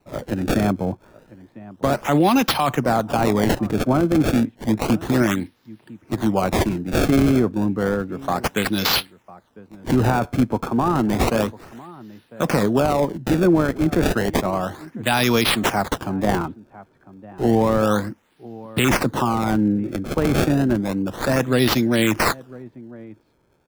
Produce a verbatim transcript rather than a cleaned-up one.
an example. But I want to talk about valuation because one of the things you, you keep hearing if you watch C N B C or Bloomberg or Fox Business, you have people come on, they say, okay, well, given where interest rates are, valuations have to come down. Or based upon inflation and then the Fed raising rates,